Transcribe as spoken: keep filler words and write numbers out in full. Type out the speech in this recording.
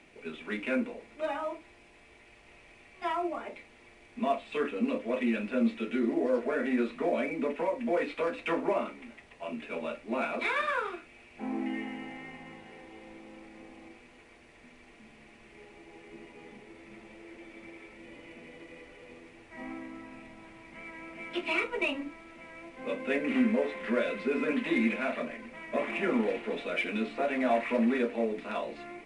is rekindled. Well, now what? Not certain of what he intends to do or where he is going, the frog boy starts to run, until at last... Ah! It's happening. The thing he most dreads is indeed happening. A funeral procession is setting out from Leopold's house.